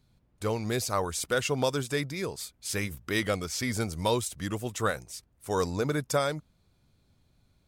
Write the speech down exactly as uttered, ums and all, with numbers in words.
Don't miss our special Mother's Day deals. Save big on the season's most beautiful trends. For a limited time,